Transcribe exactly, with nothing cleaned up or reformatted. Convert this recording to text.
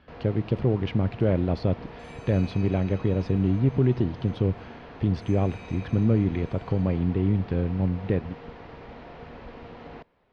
Vilka frågor som är aktuella, så att den som vill engagera sig ny i politiken, så finns det ju alltid liksom en möjlighet att komma in. Det är ju inte någon dead